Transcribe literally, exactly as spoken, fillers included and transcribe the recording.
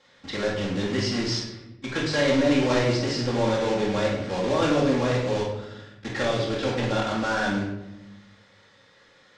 legend, and this is, you could say in many ways, this is the one I've all been waiting for. The one I've all been waiting for because we're talking about a man